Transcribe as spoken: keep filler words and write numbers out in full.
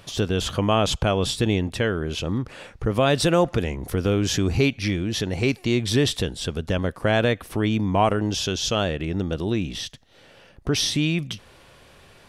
to this Hamas-Palestinian terrorism provides an opening for those who hate Jews and hate the existence of a democratic, free, modern society in the Middle East. Perceived